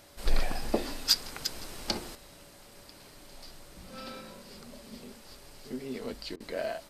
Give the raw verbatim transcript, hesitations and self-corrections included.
Me, what you got?